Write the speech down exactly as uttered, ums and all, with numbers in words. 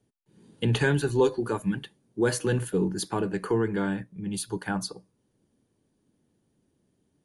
In terms of local government, West Lindfield is part of the Ku-ring-gai Municipal Council.